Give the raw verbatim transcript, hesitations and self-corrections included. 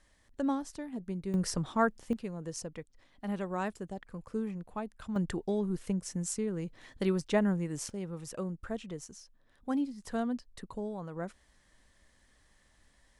The master had been doing some hard thinking on this subject, and had arrived at that conclusion quite common to all who think sincerely, that he was generally the slave of his own prejudices, when he determined to call on the Rev.